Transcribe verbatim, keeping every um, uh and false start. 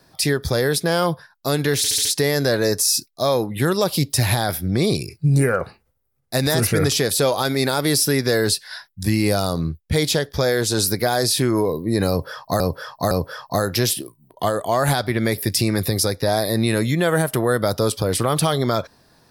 tier players now understand that it's, oh, you're lucky to have me. Yeah. And that's sure. been the shift. So, I mean, obviously there's the um, paycheck players. There's the guys who, you know, are, are, are just, are, are happy to make the team and things like that. And, you know, you never have to worry about those players. What I'm talking about